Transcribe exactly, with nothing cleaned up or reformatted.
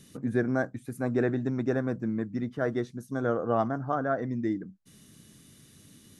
Üzerinden üstesinden gelebildim mi gelemedim mi? Bir iki ay geçmesine rağmen hala emin değilim.